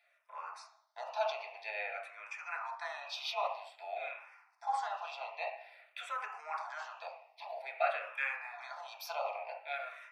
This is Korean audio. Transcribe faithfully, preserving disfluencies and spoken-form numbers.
어, 멘탈적인 문제 같은 경우는 최근에 롯데 시시원 선수도 음. 포수의 포지션인데 투수한테 공을 던져줄 때 자꾸 공이 빠져요. 네네. 우리가 흔히 입스라 그러는. 네.